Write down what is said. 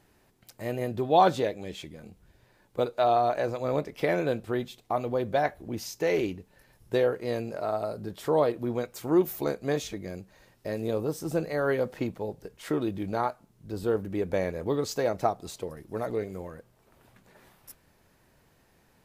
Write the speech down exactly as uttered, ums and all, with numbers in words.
and in Dowagiac, Michigan. But uh, as when I went to Canada and preached, on the way back, we stayed there in uh, Detroit. We went through Flint, Michigan, and you know this is an area of people that truly do not deserve to be abandoned. We're going to stay on top of the story. We're not going to ignore it.